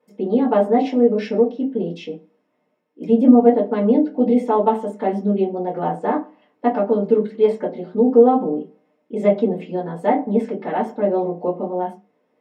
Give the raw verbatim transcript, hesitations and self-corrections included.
спине обозначила его широкие плечи. Видимо, в этот момент кудри с лба соскользнули ему на глаза, так как он вдруг резко тряхнул головой и, закинув ее назад, несколько раз провел рукой по волосам.